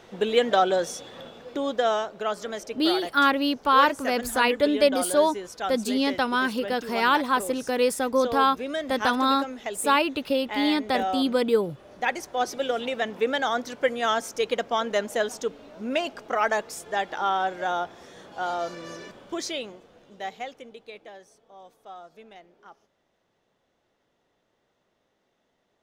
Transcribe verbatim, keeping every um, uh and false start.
billion dollars to the gross domestic product. ॿी are we park वेबसाइटुनि ते ॾिसो त जीअं तव्हां हिकु ख़्यालु हासिल करे सघो था त तव्हां साइट खे कीअं तरतीब ॾियो. That is possible only when women entrepreneurs take it upon themselves to make products that are uh, um, pushing the health indicators of uh, women up.